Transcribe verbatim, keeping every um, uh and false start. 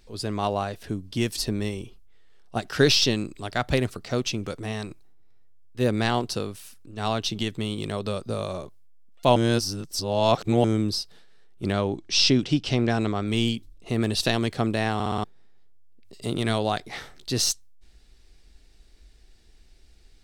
was in my life who give to me. Like Christian, like I paid him for coaching, but man, the amount of knowledge he gave me, you know, the the phones, you know, shoot, he came down to my meet. Him and his family come down, and you know, like just